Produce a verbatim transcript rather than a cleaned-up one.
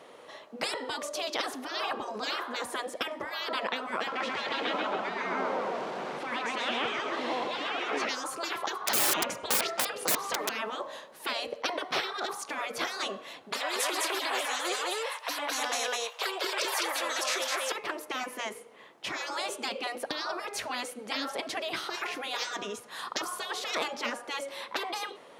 Good books teach us valuable life lessons and broaden our understanding of the world. For example, Child's Life of Pi explores themes of survival, faith, and the power of storytelling, demonstrating the resilience and ability to engage in illustrious circumstances. Charles Dickens' Oliver Twist delves into the harsh realities of social injustice and the